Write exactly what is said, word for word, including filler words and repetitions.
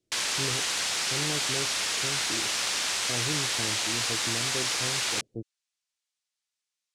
No, unlike most counties, Calhoun County has numbered townships.